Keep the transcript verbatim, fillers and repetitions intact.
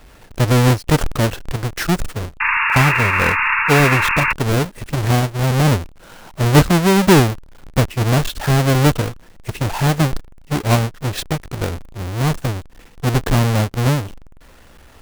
that it is difficult to be truthful, fatherly, or respectable if you have no money. A little will do, but you must have a little. If you haven't, you aren't respectable. Nothing. You become like me.